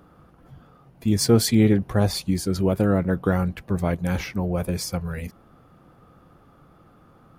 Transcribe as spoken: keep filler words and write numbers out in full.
The Associated Press uses Weather Underground to provide national weather summaries.